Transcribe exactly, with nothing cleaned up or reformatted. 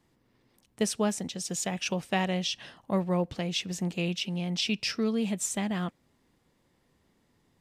This wasn't just a sexual fetish or role play she was engaging in. She truly had set out